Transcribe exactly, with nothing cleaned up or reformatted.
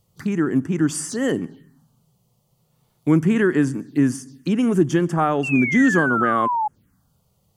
Peter and Peter's sin. When Peter is, is eating with the Gentiles when the Jews aren't around,